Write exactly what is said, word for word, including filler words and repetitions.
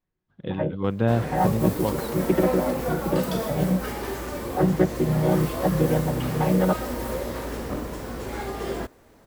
ده ال- حقيقي. هو ده في حد ذاته خالص. في كده كده عادي، في كده كده يعني اثبت ان هو مش قد ريال مدريد، مع ان انا